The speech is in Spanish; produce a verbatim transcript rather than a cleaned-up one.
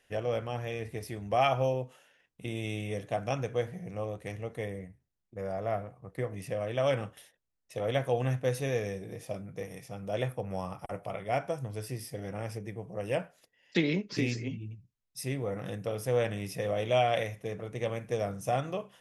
Ya lo demás es que si un bajo y el cantante, pues, que es lo que, es lo que le da la cuestión. Y se baila, bueno, se baila con una especie de, de san- de sandalias como a- alpargatas, no sé si se verán ese tipo por allá. Sí, sí, sí. Y sí, bueno, entonces, bueno, y se baila este, prácticamente danzando.